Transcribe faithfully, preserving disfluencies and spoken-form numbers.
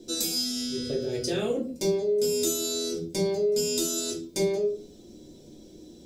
You play back down.